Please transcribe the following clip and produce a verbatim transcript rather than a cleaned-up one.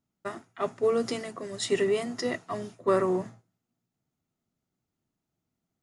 Apolo tiene como sirviente a un cuervo.